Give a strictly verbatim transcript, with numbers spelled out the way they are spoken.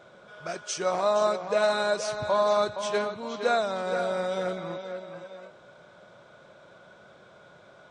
بچه ها دست پاچه بودن،